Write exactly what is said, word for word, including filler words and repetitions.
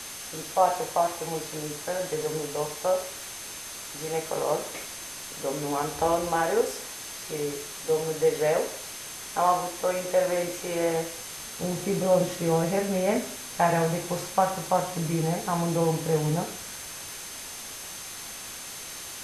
Sunt foarte, foarte mulțumită de domnul doctor, ginecolog, domnul Anton Marius și domnul Dejeu. Am avut o intervenție, un fibroz și o hernie, care au decurs foarte, foarte bine, amândouă împreună.